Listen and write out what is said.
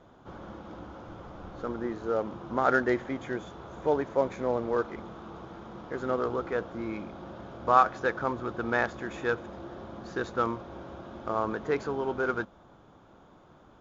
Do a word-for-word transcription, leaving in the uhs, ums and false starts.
some of these um, modern day features fully functional and working. Here's another look at the box that comes with the Master Shift system. Um, it takes a little bit of a